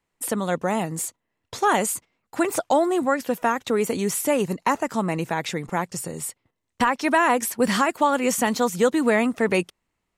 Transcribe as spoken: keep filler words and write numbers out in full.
similar brands. Plus, Quince only works with factories that use safe and ethical manufacturing practices. Pack your bags with high-quality essentials you'll be wearing for vacation.